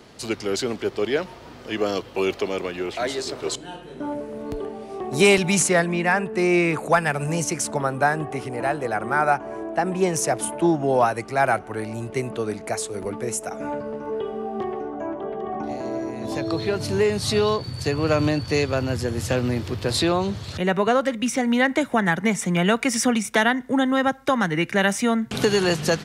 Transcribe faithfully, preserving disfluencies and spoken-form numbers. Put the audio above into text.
Su declaración ampliatoria, ahí van a poder tomar mayores luces. Y el vicealmirante Juan Arnés, excomandante general de la Armada, también se abstuvo a declarar por el intento del caso de golpe de Estado. Eh, se acogió al silencio, seguramente van a realizar una imputación. El abogado del vicealmirante Juan Arnés señaló que se solicitarán una nueva toma de declaración.